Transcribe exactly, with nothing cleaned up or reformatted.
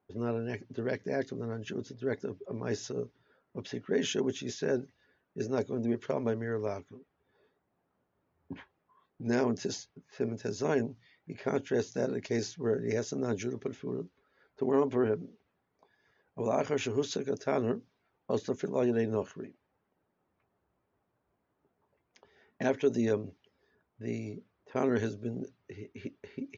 It's not a direct act of the non-Jew, it's a direct of a Maisa of Psik Reisha, which he said is not going to be a problem by Mir Lakum. Now in Tim Tezayin, he contrasts that in a case where he has a non-Jew to put food to warm for him. After the um, the Tanner has been he, he,